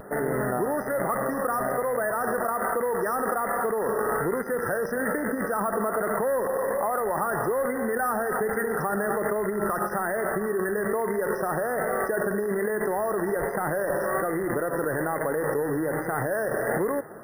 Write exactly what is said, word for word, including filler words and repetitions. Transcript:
गुरु से भक्ति प्राप्त करो, वैराग्य प्राप्त करो, ज्ञान प्राप्त करो। गुरु से फैसिलिटी की चाहत मत रखो, और वहां जो भी मिला है खिचड़ी खाने को तो भी अच्छा है, खीर मिले तो भी अच्छा है, चटनी मिले तो और भी अच्छा है, कभी व्रत रहना पड़े तो भी अच्छा है। गुरु